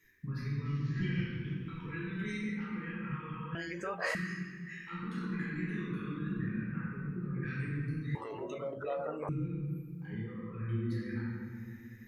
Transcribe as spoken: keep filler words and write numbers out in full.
basketball gitu. Aku kira nanti apa ya hal-hal gitu. Aku takut dikagetin loh, kalau itu enggak takut, aku takut dikagetin gitu. Kalau belakang gitu. Ayo lagi bicara.